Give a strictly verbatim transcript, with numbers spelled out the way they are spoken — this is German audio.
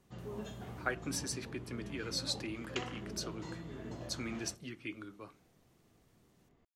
Halten Sie sich bitte mit Ihrer Systemkritik zurück, zumindest ihr gegenüber.